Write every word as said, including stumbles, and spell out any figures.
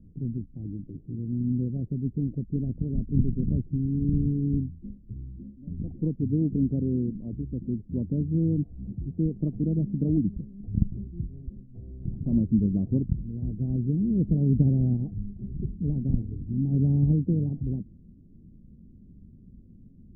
Produttagio undeva să duce un copil acolo, aprinde ceva și... Exact procedeul prin care acesta se exploatează este fracturarea hidraulică. Așa mai sunteți de acord? La gaze nu e fraudarea la gaze, numai la alte, la, la